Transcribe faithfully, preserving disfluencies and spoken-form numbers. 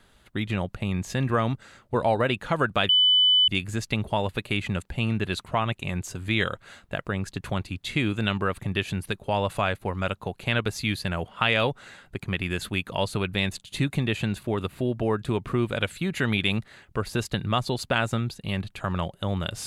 regional pain syndrome were already covered by the existing qualification of pain that is chronic and severe. That brings to twenty-two the number of conditions that qualify for medical cannabis use in Ohio. The committee this week also advanced two conditions for the full board to approve at a future meeting: persistent muscle spasms and terminal illness.